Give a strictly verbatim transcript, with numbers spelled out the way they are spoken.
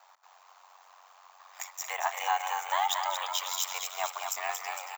Сбер, а ты, а ты знаешь, что у меня через четыре дня будет день рождения?